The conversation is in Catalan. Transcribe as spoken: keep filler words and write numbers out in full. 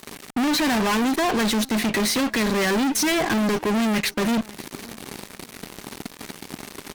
No serà vàlida la justificació que es realitze en document expedit